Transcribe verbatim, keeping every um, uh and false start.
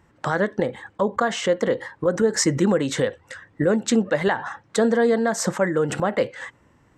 ભારતને અવકાશ ક્ષેત્રે વધુ એક સિદ્ધિ મળી છે. લોન્ચિંગ પહેલાં ચંદ્રયાનના સફળ લોન્ચ માટે